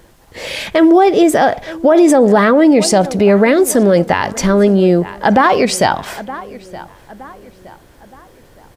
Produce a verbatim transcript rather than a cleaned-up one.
And what is a, what is allowing yourself to be around someone like that, telling you about yourself?